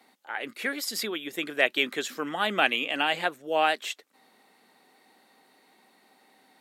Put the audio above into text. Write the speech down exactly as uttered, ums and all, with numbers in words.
I'm curious to see what you think of that game, because for my money, and I have watched